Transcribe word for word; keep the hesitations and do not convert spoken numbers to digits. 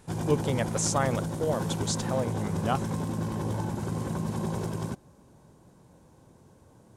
Looking at the silent forms was telling him nothing.